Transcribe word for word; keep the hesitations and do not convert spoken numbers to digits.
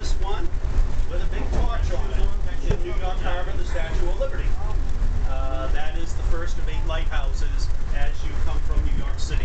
This one with a big torch on it in New York Harbor, the Statue of Liberty. Uh, that is the first of eight lighthouses as you come from New York City.